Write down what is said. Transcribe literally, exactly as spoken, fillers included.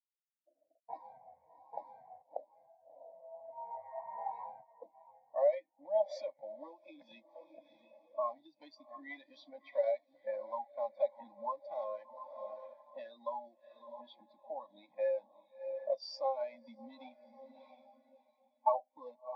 Alright, real simple, real easy. Um, you just basically create an instrument track and load contact in one time and load instruments accordingly and assign the MIDI output